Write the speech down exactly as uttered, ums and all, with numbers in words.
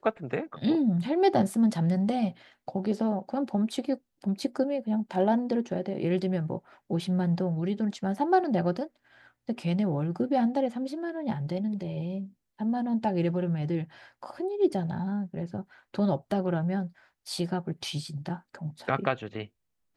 똑같은데 그거? 음 헬멧 안 쓰면 잡는데 거기서 그냥 범칙이 범칙금이 그냥 달라는 대로 줘야 돼요. 예를 들면 뭐 오십만 동 우리 돈으로 치면 한 삼만 원 내거든. 근데 걔네 월급이 한 달에 삼십만 원이 안 되는데 삼만 원 딱 잃어버리면 애들 큰일이잖아. 그래서 돈 없다 그러면 지갑을 뒤진다, 경찰이. 깎아주지.